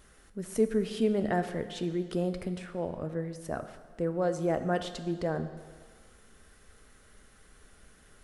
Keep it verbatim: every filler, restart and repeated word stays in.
With superhuman effort, she regained control over herself. There was yet much to be done.